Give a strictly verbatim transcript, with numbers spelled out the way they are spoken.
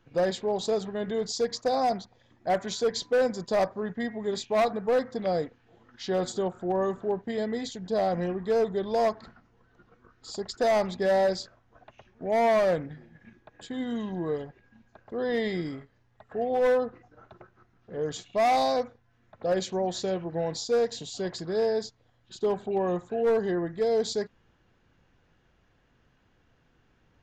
Dice roll says we're going to do it six times. After six spins, the top three people get a spot in the break tonight. Show's still four oh four p m Eastern Time. Here we go. Good luck. Six times, guys. One, two, three, four. There's five. Dice roll said we're going six, so six it is. Still four oh four. Here we go. Six.